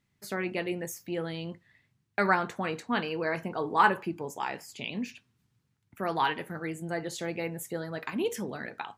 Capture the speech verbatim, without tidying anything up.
started getting this feeling around twenty twenty where I think a lot of people's lives changed for a lot of different reasons. I just started getting this feeling like I need to learn about